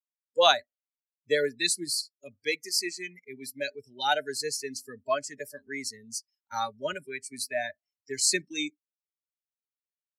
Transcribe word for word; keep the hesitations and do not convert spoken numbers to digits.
But there was, this was a big decision. It was met with a lot of resistance for a bunch of different reasons, uh, one of which was that there simply